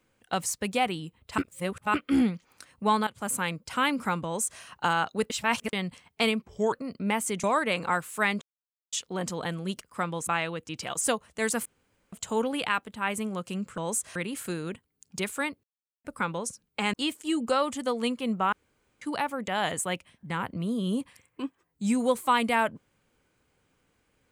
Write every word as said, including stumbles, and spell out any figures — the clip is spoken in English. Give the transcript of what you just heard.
of spaghetti, walnut plus sign thyme crumbles, uh, with an important message regarding our French lentil and leek crumbles bio with details. So there's a f- of totally appetizing looking crumbles, pretty food, different crumbles. And if you go to the link in bio, whoever does, like not me, you will find out